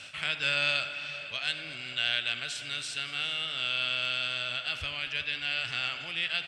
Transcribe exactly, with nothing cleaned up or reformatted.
أحدا وأنا لمسنا السماء فوجدناها ملئت